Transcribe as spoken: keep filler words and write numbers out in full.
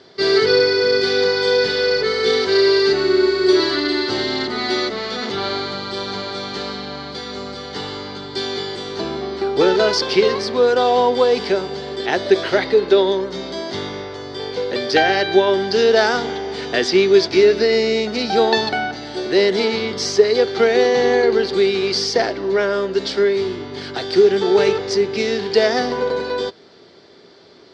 Well, us kids would all wake up at the crack of dawn, and Dad wandered out as he was giving a yawn. Then he'd say a prayer as we sat around the tree. I couldn't wait to give Dad